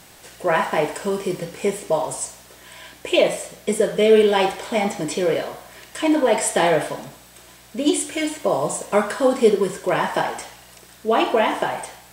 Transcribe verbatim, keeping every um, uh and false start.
graphite-coated pith balls. Pith is a very light plant material, kind of like styrofoam. These pith balls are coated with graphite. Why graphite?